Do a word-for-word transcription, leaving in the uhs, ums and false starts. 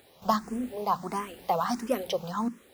ด่ากูมึงด่ากูได้แต่ว่าให้ทุกอย่างจบในห้อง